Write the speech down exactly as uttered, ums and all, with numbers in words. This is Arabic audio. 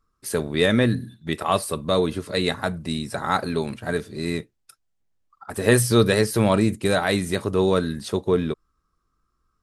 يسوي ويعمل بيتعصب بقى ويشوف اي حد يزعق له ومش عارف ايه. هتحسه تحسه مريض كده عايز ياخد هو الشو كله.